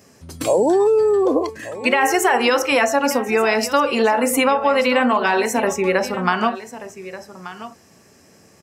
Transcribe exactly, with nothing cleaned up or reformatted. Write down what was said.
Oh. Gracias a Dios que ya se resolvió esto y Larry sí va a poder ir a Nogales a recibir a su hermano.